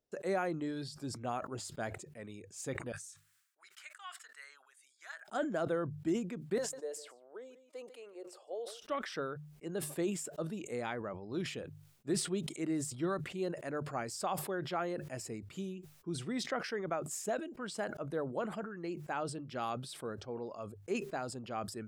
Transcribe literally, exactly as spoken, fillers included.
The A I news does not respect any sickness. We kick off today with yet another big business rethinking its whole structure in the face of the A I revolution. This week, it is European enterprise software giant S A P, who's restructuring about seven percent of their one hundred eight thousand jobs for a total of eight thousand jobs in